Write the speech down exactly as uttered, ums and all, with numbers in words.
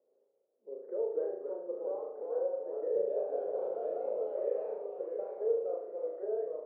Let's go, Jack. Let's go.